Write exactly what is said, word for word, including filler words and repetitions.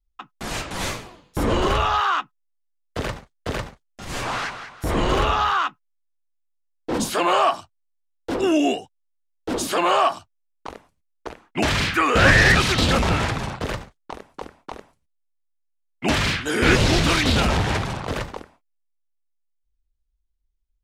貴様！おお！貴様！のっ